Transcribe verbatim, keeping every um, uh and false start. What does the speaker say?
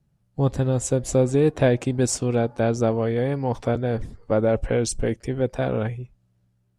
متناسب سازی ترکیب صورت در زوایای مختلف و در پرسپکتیو طراحی